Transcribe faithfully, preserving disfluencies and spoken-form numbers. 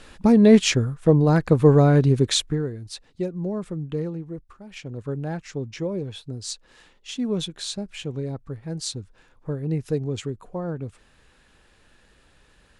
by nature from lack of variety of experience, yet more from daily repression of her natural joyousness, she was exceptionally apprehensive where anything was required of her.